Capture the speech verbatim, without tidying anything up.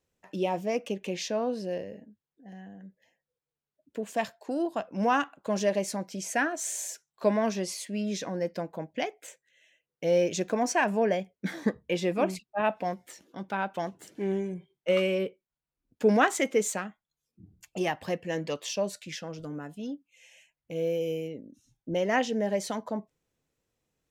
il y avait quelque chose, euh, euh, pour faire court, moi, quand j'ai ressenti ça, comment je suis en étant complète, et je commençais à voler. Et je vole mmh. sur parapente, en parapente. Mmh. Et pour moi, c'était ça. Et après, plein d'autres choses qui changent dans ma vie. Et... Mais là, je me ressens comme